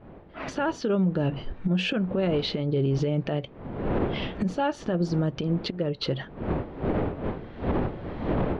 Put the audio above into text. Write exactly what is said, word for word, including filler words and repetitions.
Nsasira omugabe mushusha nikuba yayeshengyerize entare. Nsasira buzima tindikigarukira.